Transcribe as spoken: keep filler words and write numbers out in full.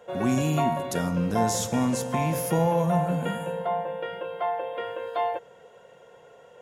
We've done this once before.